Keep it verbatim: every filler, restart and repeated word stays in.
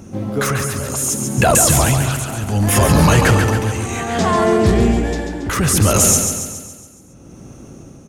Christmas, das Weihnachtsalbum von Michael Bublé. Christmas.